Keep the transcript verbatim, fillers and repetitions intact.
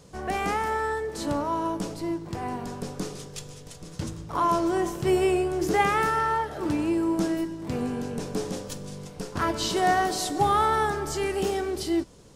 And talk to Pal all the things that we would be. I just wanted him to